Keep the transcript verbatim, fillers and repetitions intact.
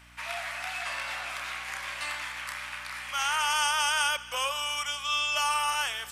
My boat of life